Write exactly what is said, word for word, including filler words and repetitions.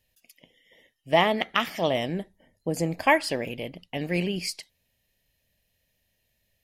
Van Achelen was incarcerated and released.